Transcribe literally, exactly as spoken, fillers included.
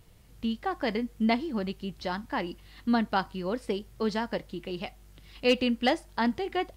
टीकाकरण नहीं होने की जानकारी मनपा की ओर से उजागर की गई है। अठारह प्लस अंतर्गत